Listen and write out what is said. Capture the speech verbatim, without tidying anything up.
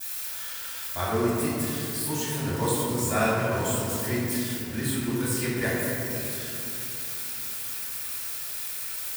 Павел и Тит слушаха на Господа заедно на остров Крит, близо до гръцкия бряг.